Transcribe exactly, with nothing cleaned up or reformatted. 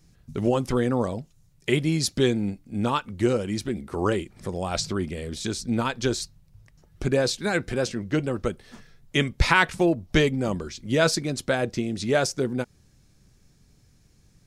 They've won three in a row. A D's been not good. He's been great for the last three games. Just not just pedestrian, not pedestrian, good numbers, but impactful, big numbers. Yes, against bad teams. Yes, they're not.